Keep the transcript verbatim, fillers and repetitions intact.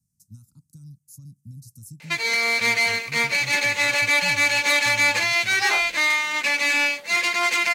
Nach Abgang von Manchester City.